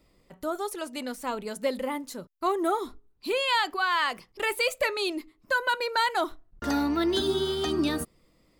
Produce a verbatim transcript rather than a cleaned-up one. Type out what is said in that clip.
A todos los dinosaurios del rancho. ¡Oh, no! ¡Hiaguag! ¡Resiste, Min! ¡Toma mi mano! Como niños.